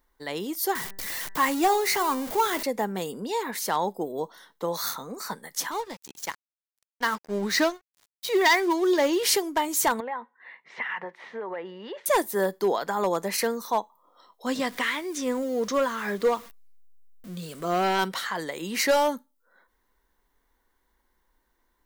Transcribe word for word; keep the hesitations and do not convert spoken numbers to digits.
雷钻，把腰上挂着的每面小鼓都狠狠地敲了几下。那鼓声居然如雷声般响亮，吓得刺猬一下子躲到了我的身后。我也赶紧捂住了耳朵。你们怕雷声？